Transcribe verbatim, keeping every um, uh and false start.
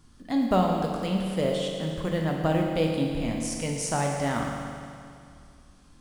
and bone the cleaned fish and put in a buttered baking pan skinned side down.